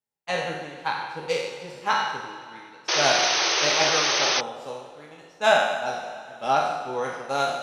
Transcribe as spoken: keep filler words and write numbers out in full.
everything had to, it just had to be three minutes thirty. Everyone was like, well, so three minutes thirty. Verse, chorus, verse,